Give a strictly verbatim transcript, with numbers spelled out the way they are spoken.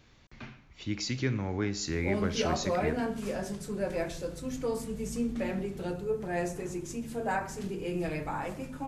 Fixige новые серии und большой секрет. Und die Autorinnen, die also zu der Werkstatt zustoßen, die sind beim Literaturpreis des Exilverlags in die engere Wahl gekommen.